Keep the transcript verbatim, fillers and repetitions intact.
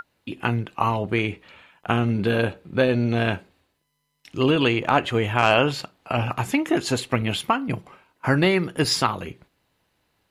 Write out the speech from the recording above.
and Albie, and uh, then uh, Lily actually has, uh, I think it's a Springer Spaniel. Her name is Sally.